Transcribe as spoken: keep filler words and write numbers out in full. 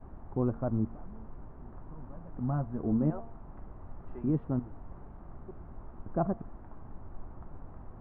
כל אחד מאיתנו. מה זה אומר? שיש לנו לקחת